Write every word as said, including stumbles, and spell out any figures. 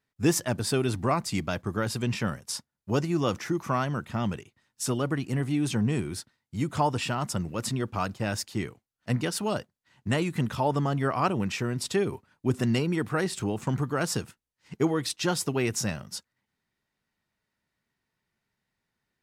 This episode is brought to you by Progressive Insurance. Whether you love true crime or comedy, celebrity interviews or news, you call the shots on what's in your podcast queue. And guess what? Now you can call them on your auto insurance too with the Name Your Price tool from Progressive. It works just the way it sounds.